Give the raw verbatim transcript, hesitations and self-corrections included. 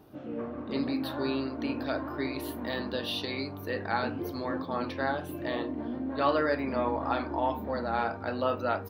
in between the cut crease and the shades. It adds more contrast, and y'all already know I'm all for that. I love that